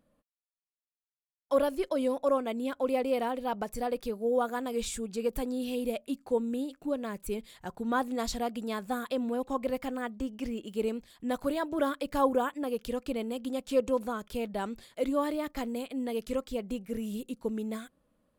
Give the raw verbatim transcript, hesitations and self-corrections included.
Ũrathi ũyũ ũronania ũrĩa rĩera rĩrambatĩra rĩkĩgũaga na gĩcunjĩ gĩtanyiheire ikũmi, kuona atĩ kuma thinacara nginya thaa ĩmwe ũkongerekana digiri igĩrĩ, na kũrĩa mbura ĩkaura na gĩkĩro kĩnene nginya kĩndũ thaa kenda, riũa rĩakane na gĩkĩro kĩa digiri ikũmi na